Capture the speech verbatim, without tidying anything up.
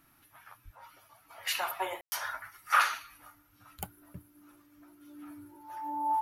Ich schlaf mal jetzt.